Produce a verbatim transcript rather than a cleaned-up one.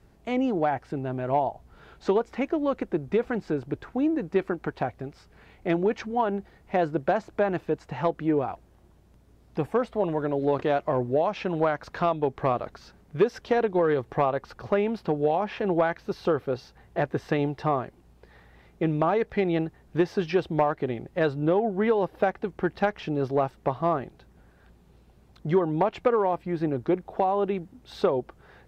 any wax in them at all. So let's take a look at the differences between the different protectants and which one has the best benefits to help you out. The first one we're going to look at are wash and wax combo products. This category of products claims to wash and wax the surface at the same time. In my opinion, this is just marketing, as no real effective protection is left behind. You are much better off using a good quality soap